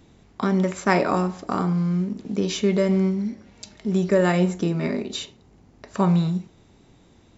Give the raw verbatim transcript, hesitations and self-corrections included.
on the side of um they shouldn't legalize gay marriage for me